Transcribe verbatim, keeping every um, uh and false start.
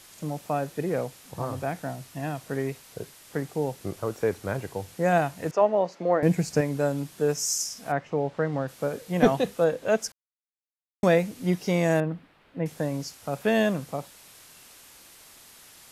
Sim oh five video wow. on the background. Yeah, pretty pretty cool. I would say it's magical. Yeah, it's almost more interesting than this actual framework, but you know, but that's anyway. You can make things puff in and puff